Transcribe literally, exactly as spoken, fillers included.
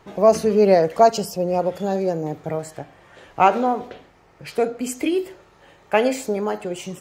Вас уверяю, качество необыкновенное просто. Одно, что пестрит, конечно, снимать очень